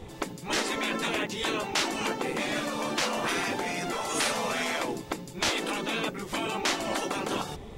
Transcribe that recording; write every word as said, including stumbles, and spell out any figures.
Mas de verdade amor, eu tô revido, sou eu. Nitro W, vamos.